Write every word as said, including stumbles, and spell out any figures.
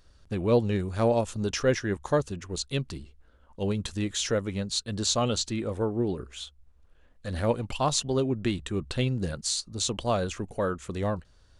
They well knew how often the treasury of Carthage was empty, owing to the extravagance and dishonesty of her rulers, and how impossible it would be to obtain thence the supplies required for the army.